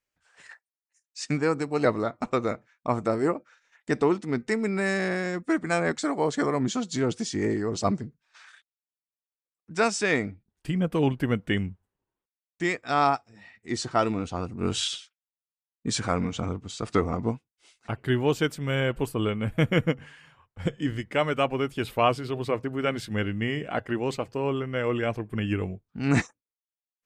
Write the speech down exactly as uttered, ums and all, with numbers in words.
Συνδέονται πολύ απλά αυτά, αυτά τα δύο. Και το Ultimate Team είναι, πρέπει να είναι, ξέρω εγώ, σχεδόν ο μισός τζίρος της ι έι or something. Just saying. Τι είναι το Ultimate Team? Τι, α, είσαι χαρούμενος άνθρωπος. Είσαι χαρούμενος άνθρωπος. Αυτό έχω να πω. Ακριβώς έτσι με, πώς το λένε. Ειδικά μετά από τέτοιες φάσεις όπως αυτή που ήταν η σημερινή, ακριβώς αυτό λένε όλοι οι άνθρωποι που είναι γύρω μου.